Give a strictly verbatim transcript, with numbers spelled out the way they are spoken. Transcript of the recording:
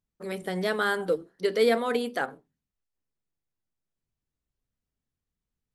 que me están llamando. Yo te llamo ahorita.